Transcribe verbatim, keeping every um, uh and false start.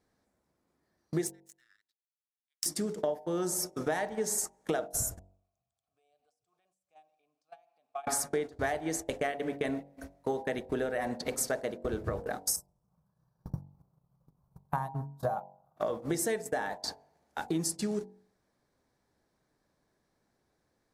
Besides, the institute offers various clubs where the students can interact and participate various academic and co-curricular and extracurricular programs. And uh, uh, besides that, uh, institute